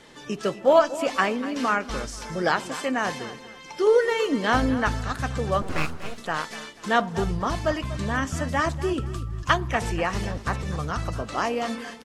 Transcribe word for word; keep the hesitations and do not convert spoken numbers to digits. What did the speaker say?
Ito po si Amy Marcos mula sa Senado. Tunay ngang nakakatuwang makita na bumabalik na sa dati ang kasiyahan ng ating mga kababayan